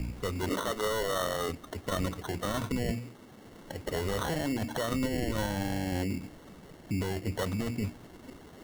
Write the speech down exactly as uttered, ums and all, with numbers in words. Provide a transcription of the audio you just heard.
ובמיוחד לאור התקופה הנוכחית. אנחנו, אנחנו נתקלנו בהתאגדות